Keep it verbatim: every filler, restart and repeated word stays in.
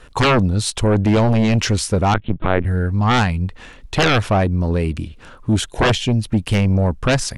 Coldness toward the only interest that occupied her mind terrified Milady, whose questions became more pressing.